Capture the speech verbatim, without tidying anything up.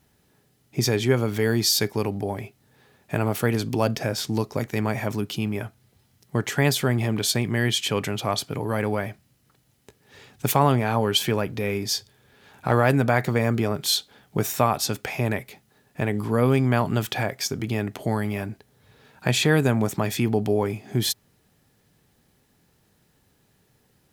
He says, "You have a very sick little boy, and I'm afraid his blood tests look like they might have leukemia. We're transferring him to Saint Mary's Children's Hospital right away." The following hours feel like days. I ride in the back of an ambulance with thoughts of panic and a growing mountain of texts that begin pouring in. I share them with my feeble boy, who's